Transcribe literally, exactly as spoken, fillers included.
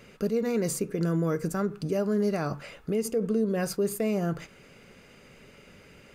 But it ain't a secret no more because I'm yelling it out. Mister Blue messed with Sam.